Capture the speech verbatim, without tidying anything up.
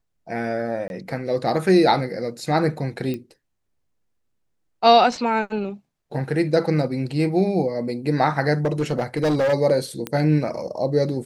آه كان لو تعرفي عن لو تسمعي عن الكونكريت. اه، اسمع عنه. الكونكريت ده كنا بنجيبه، بنجيب معاه حاجات برضو شبه كده، اللي هو الورق السلوفان ابيض